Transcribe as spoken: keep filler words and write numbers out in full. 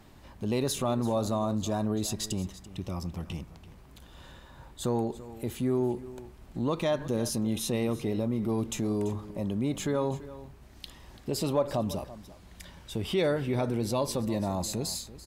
The latest run was on January sixteenth, two thousand thirteen. So if you look at this and you say, okay, let me go to endometrial, this is what comes up. So here you have the results of the analysis.